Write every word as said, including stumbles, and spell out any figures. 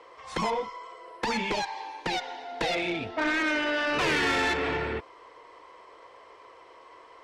Smoke weed, hey.